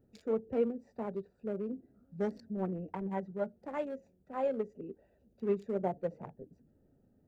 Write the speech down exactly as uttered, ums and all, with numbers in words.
Short payments started flowing this morning and has worked tires- tirelessly to ensure that this happens.